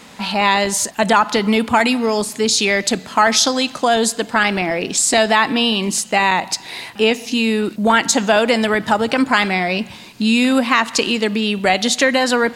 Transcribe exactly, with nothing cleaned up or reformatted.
has adopted new party rules this year to partially close the primary. So that means that if you want to vote in the Republican primary, you have to either be registered as a Republican